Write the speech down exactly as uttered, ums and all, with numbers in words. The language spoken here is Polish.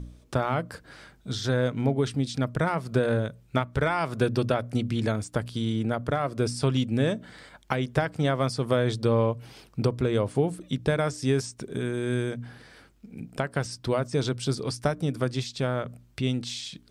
tak, że mogłeś mieć naprawdę, naprawdę dodatni bilans, taki naprawdę solidny, a i tak nie awansowałeś do, do playoffów i teraz jest yy, taka sytuacja, że przez ostatnie dwadzieścia pięć